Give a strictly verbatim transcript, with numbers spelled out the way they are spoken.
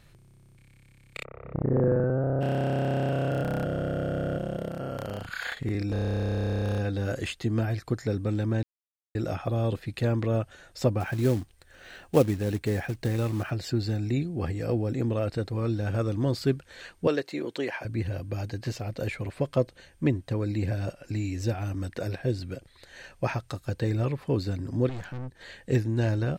خلال اجتماع الكتلة البرلمانية للأحرار في كامبرا صباح اليوم، وبذلك يحل تايلر محل سوزان لي، وهي أول امرأة تتولى هذا المنصب والتي أطيح بها بعد تسعة أشهر فقط من توليها لزعامة الحزب. وحقق تايلر فوزا مريحا إذ نال